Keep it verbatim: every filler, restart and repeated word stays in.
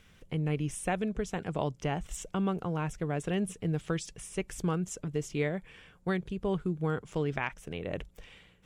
And ninety-seven percent of all deaths among Alaska residents in the first six months of this year were in people who weren't fully vaccinated.